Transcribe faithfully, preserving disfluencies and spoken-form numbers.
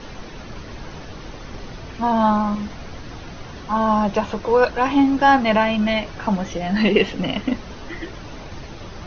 ああ、ああ、じゃあそこら辺が狙い目かもしれないですね。